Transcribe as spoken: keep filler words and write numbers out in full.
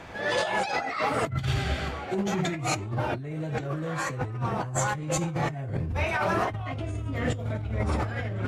Introducing Layla double oh seven as Katie Heron. I guess it's natural for parents to